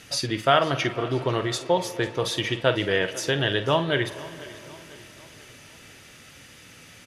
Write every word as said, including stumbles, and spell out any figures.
classi di farmaci producono risposte e tossicità diverse nelle donne rispetto